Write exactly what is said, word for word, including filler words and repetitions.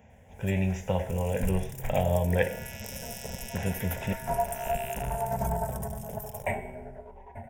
cleaning stuff and all, like those um like the, the,